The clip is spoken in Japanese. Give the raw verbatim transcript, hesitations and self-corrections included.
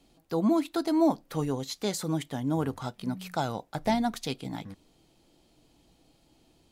と思う人でも登用して、その人に能力発揮の機会を与えなくちゃいけない。